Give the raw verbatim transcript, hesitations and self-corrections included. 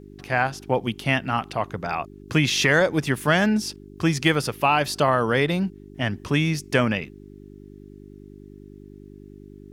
Cast What We Can't Not Talk About. Please share it with your friends. Please give us a five-star rating, and please donate.